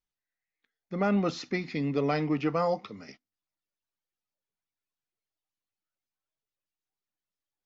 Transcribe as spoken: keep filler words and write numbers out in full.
The man was speaking the language of alchemy.